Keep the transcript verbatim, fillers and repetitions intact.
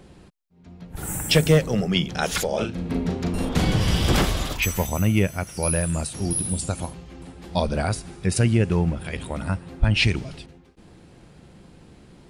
چک عمومی اطفال، شفاخانه اطفال مسعود مصطفی. آدرس حصه دوم خیرخانه، پنجشیروت.